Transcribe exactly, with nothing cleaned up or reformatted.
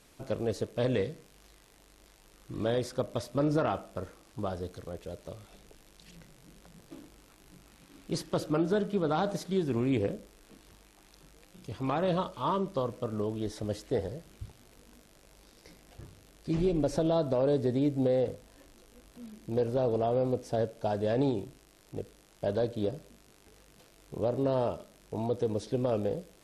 करने से पहले मैं इसका पस मंज़र आप पर वाज़ेह करना चाहता हूँ। इस पस मंज़र की वजाहत इसलिए ज़रूरी है कि हमारे यहाँ आम तौर पर लोग ये समझते हैं कि ये मसला दौर जदीद में मिर्ज़ा ग़ुलाम अहमद साहब कादियानी ने पैदा किया, वरना उम्मत मुस्लिमा में